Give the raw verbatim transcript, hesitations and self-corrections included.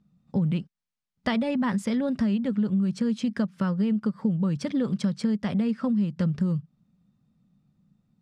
ổn định. Tại đây bạn sẽ luôn thấy được lượng người chơi truy cập vào game cực khủng bởi chất lượng trò chơi tại đây không hề tầm thường.